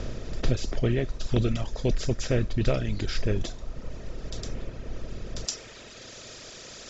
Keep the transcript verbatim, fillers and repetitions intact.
Das Projekt wurde nach kurzer Zeit wieder eingestellt.